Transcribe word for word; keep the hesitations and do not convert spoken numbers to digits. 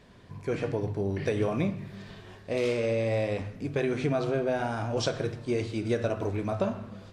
και όχι από εδώ που τελειώνει. Ε, η περιοχή μας βέβαια ως Ακριτική έχει ιδιαίτερα προβλήματα.